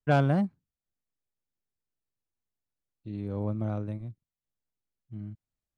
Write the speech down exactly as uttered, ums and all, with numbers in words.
डालना है? ये ओवन में डाल देंगे। हम्म।